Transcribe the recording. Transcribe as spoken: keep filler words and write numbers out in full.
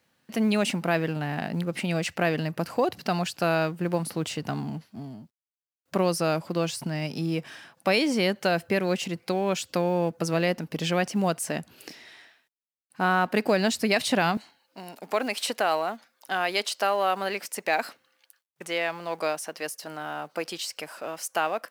Это не очень правильное, вообще не очень правильный подход, потому что в любом случае там проза художественная и поэзия — это в первую очередь то, что позволяет им переживать эмоции. А, прикольно, что я вчера упорно их читала. А, я читала «Монолик в цепях», где много, соответственно, поэтических вставок.